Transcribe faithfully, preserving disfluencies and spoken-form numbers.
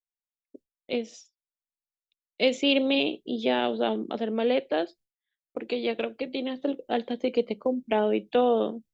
Es, es irme y ya, o sea, hacer maletas, porque ya creo que tiene hasta el, hasta el tiquete comprado y todo.